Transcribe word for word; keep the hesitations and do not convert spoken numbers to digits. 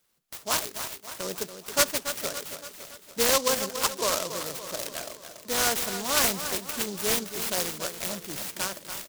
twice. So it's a perfect choice. There was an uproar over this play, though. There are some lines that King James decided were anti-Scottish.